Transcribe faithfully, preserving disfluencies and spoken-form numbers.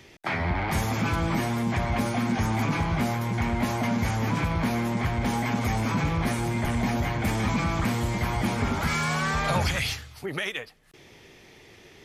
Okay, we made it.